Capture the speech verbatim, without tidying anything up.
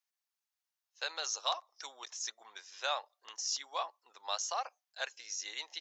Tamazɣa tewwet seg umedda n Siwa d Maṣer ar Tigzirin